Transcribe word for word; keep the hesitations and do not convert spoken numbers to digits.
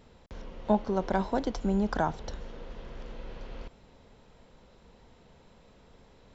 около проходит в minecraft